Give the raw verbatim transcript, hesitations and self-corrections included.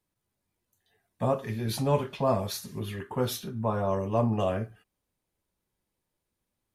But it is not a class that was requested by our alumni